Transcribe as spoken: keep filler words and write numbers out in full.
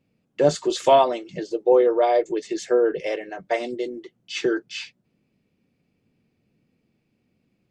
Dusk was falling as the boy arrived with his herd at an abandoned church.